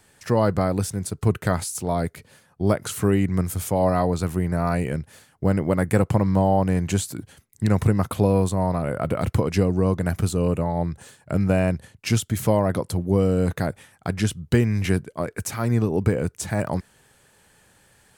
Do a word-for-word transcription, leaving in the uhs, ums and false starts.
destroyed by listening to podcasts like Lex Friedman for four hours every night, and when when I get up on a morning, just you know, putting my clothes on, I, I'd, I'd put a Joe Rogan episode on, and then just before I got to work, I I'd just binge a, a tiny little bit of ten on.